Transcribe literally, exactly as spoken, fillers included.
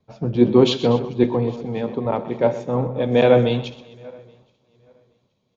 de dois campos de conhecimento na aplicação é meramente